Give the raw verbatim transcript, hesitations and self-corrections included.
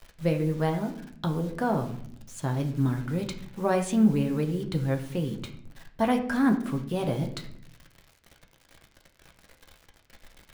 Very well, I will go, sighed Margaret, rising wearily to her feet. But I can't forget it.